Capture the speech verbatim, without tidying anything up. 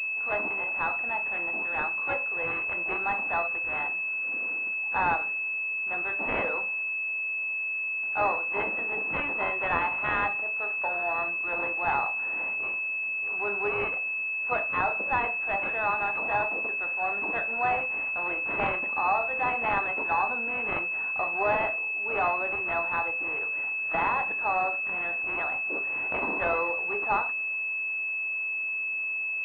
The question is, how can I turn this around quickly and be myself again? Um, number two, oh, this is a season that I had to perform really well. When we put outside pressure on ourselves to perform a certain way, and we change all the dynamics and all the meaning of what we already know how to do. That's called inner feeling. And so we talk